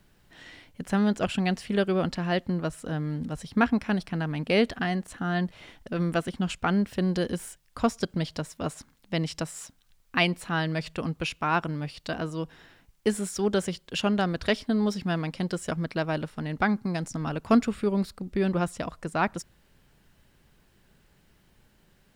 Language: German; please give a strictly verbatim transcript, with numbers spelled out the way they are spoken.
Jetzt haben wir uns auch schon ganz viel darüber unterhalten, was, ähm, was ich machen kann. Ich kann da mein Geld einzahlen. Ähm, was ich noch spannend finde, ist, kostet mich das was, wenn ich das einzahlen möchte und besparen möchte? Also ist es so, dass ich schon damit rechnen muss? Ich meine, man kennt das ja auch mittlerweile von den Banken, ganz normale Kontoführungsgebühren. Du hast ja auch gesagt, es